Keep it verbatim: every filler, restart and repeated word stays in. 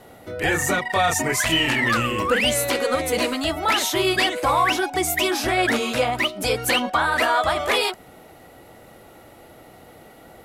Безопасности ремни. Пристегнуть ремни в машине тоже достижение. Детям подавай при...